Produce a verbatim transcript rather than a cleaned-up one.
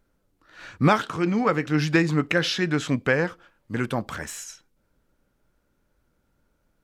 Marc renoue avec le judaïsme caché de son père, mais le temps presse.